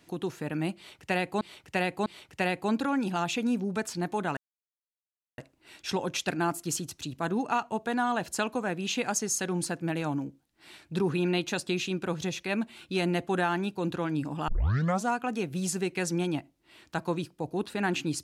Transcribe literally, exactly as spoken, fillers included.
kutu firmy, které, kon, které, kon, které kontrolní hlášení vůbec nepodaly. Šlo o čtrnáct tisíc případů a o penále v celkové výši asi sedm set milionů. Druhým nejčastějším prohřeškem je nepodání kontrolního hlášení na základě výzvy ke změně. Takových pokut finanční